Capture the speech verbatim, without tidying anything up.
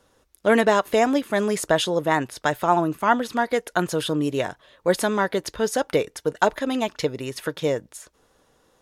Learn about family-friendly special events by following farmers markets on social media, where some markets post updates with upcoming activities for kids.